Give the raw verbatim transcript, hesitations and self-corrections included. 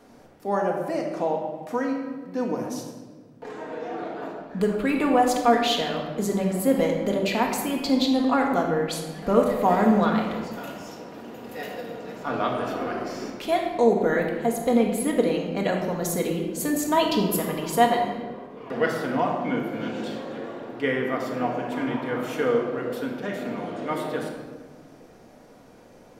for an event called Prix de West. The Prix de West Art Show is an exhibit that attracts the attention of art lovers, both far and wide. I love this place. Kent Olberg has been exhibiting in Oklahoma City since nineteen seventy-seven. The Western art movement gave us an opportunity of show representation, not just